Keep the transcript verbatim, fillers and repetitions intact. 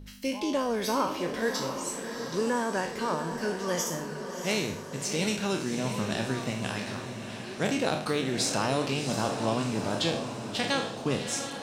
fifty dollars off your purchase. Blue Nile dot com, code LISTEN. Hey, it's Danny Pellegrino from Everything Icon. Ready to upgrade your style game without blowing your budget? Check out Quiz.